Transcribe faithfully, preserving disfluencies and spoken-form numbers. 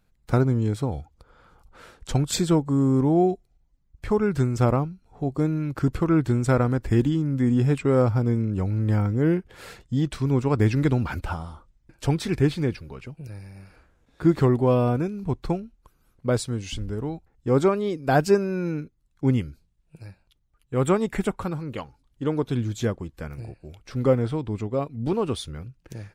다른 의미에서 정치적으로 표를 든 사람 혹은 그 표를 든 사람의 대리인들이 해줘야 하는 역량을 이 두 노조가 내준 게 너무 많다. 정치를 대신해 준 거죠. 네. 그 결과는 보통 말씀해 주신 대로 여전히 낮은 운임, 네. 여전히 쾌적한 환경 이런 것들을 유지하고 있다는 네. 거고 중간에서 노조가 무너졌으면 네.